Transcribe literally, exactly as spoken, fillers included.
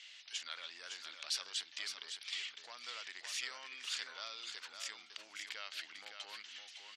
Es una realidad desde el pasado septiembre, cuando la Dirección General de Función Pública firmó con